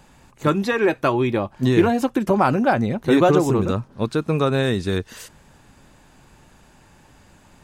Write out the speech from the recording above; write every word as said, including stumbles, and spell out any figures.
견제를 했다 오히려 예. 이런 해석들이 더 많은 거 아니에요? 결과적으로는. 예, 어쨌든 간에 이제